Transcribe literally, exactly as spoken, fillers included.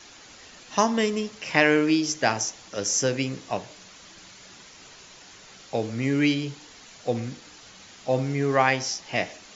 How many calories does a serving of omuri, om, omurice have?